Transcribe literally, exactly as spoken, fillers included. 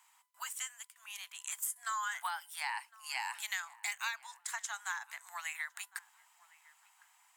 within the community. It's not... Well, yeah, yeah. You know, and I will touch on that a bit more later because